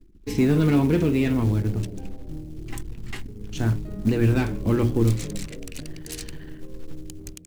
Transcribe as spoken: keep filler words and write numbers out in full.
Sí, ¿dónde me lo compré? Porque ya no me acuerdo. O sea, de verdad, os lo juro.